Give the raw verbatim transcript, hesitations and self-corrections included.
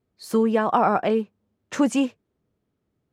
苏幺二二 A 出击。